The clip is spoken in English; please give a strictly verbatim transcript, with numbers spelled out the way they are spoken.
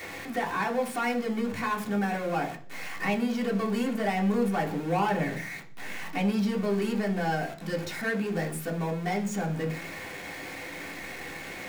that I will find a new path no matter what. I need you to believe that I move like water. I need you to believe in the, the turbulence, the momentum, the